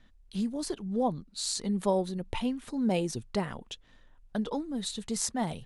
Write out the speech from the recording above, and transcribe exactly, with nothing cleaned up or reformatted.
he was at once involved in a painful maze of doubt and almost of dismay.